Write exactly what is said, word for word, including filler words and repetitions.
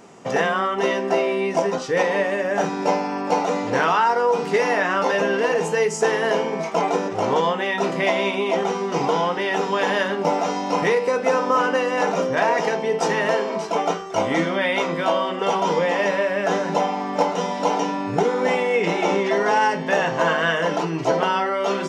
down in the easy chair. Now I don't care how many letters they send. The morning came, the morning went. Pick up your money, pack up your tent. You ain't going nowhere. Ooh-wee, right behind tomorrow's